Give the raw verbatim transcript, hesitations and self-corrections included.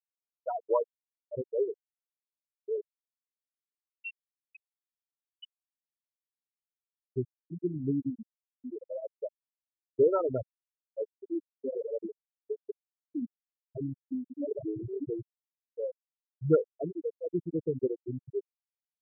God was obeyed. Even maybe they're not enough. But I mean, every single thing that is into